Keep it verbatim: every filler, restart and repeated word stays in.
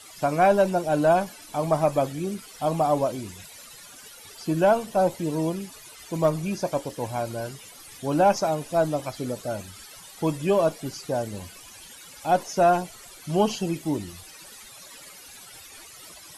Sa ngalan ng Allah, ang mahabagin, ang maawain. Silang kafirun, tumanggi sa katotohanan, wala sa angkan ng kasulatan, Hudyo at Kristiyano, at sa mushrikun.